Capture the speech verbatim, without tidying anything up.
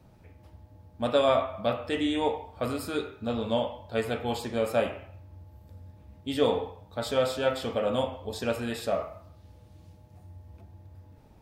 またはバッテリーを外すなどの対策をしてください。以上、柏市役所からのお知らせでした。